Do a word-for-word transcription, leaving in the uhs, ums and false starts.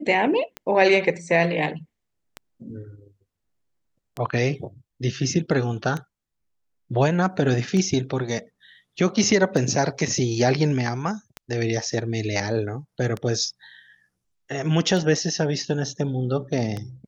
te ame o alguien que te sea leal? Mm, Ok, difícil pregunta. Buena, pero difícil porque yo quisiera pensar que si alguien me ama, debería serme leal, ¿no? Pero pues eh, muchas veces se ha visto en este mundo que